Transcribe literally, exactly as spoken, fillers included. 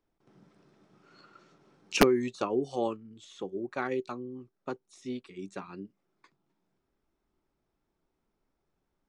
醉酒漢數街燈，不知幾盞